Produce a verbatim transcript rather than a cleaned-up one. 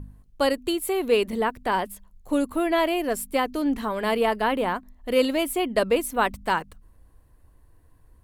परतीचे वेध लागताच खुळखुळणारे रस्त्यातून धावणाऱ्या गाड्या रेल्वेचे डबेच वाटतात.